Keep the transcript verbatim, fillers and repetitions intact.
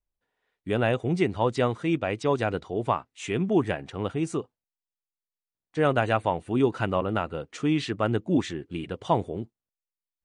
原来洪建涛将黑白交加的头发全部染成了黑色，这让大家仿佛又看到了那个炊事班的故事里的胖红。